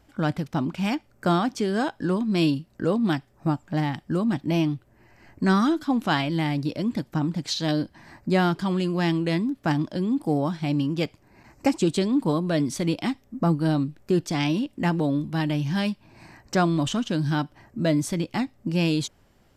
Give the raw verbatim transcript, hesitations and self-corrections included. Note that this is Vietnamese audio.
loại thực phẩm khác có chứa lúa mì, lúa mạch hoặc là lúa mạch đen. Nó không phải là dị ứng thực phẩm thực sự do không liên quan đến phản ứng của hệ miễn dịch. Các triệu chứng của bệnh celiac bao gồm tiêu chảy, đau bụng và đầy hơi. Trong một số trường hợp, bệnh celiac gây